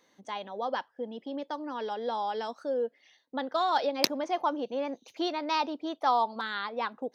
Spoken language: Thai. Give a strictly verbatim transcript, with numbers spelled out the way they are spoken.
ใจเนาะว่าแบบคืนนี้พี่ไม่ต้องนอนร้อนๆแล้วคือมันก็ยังไงคือไม่ใช่ความผิดนี่พี่แน่ๆที่พี่จองมาอย่างถูก